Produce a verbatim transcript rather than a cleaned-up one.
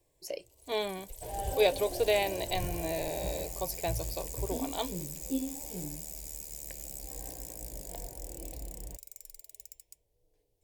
sig. Mm. Och jag tror också det är en, en konsekvens också av coronan.